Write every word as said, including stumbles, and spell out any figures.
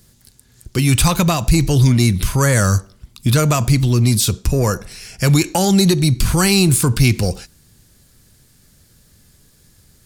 But you talk about people who need prayer. You talk about people who need support. And we all need to be praying for people.